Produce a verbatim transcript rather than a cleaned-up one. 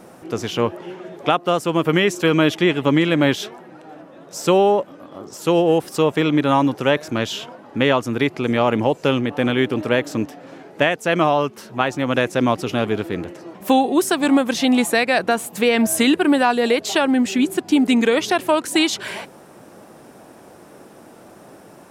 Das ist schon, ich glaube, das, was man vermisst, weil man ist gleich eine Familie, man ist so, so oft so viel miteinander unterwegs, man ist mehr als ein Drittel im Jahr im Hotel mit diesen Leuten unterwegs und der Zusammenhalt, ich weiss nicht, ob man den Zusammenhalt so schnell wiederfindet. Von außen würde man wahrscheinlich sagen, dass die W M-Silbermedaille letztes Jahr mit dem Schweizer Team dein grösster Erfolg war.